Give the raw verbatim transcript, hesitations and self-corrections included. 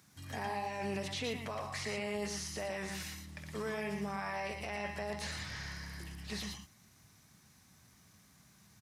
Um, they've chewed boxes, they've ruined my airbed. Just